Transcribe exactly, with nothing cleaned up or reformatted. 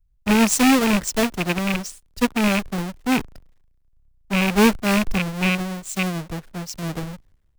It was so unexpected it almost took me off my feet. When I looked back and remembered the scene of their first meeting,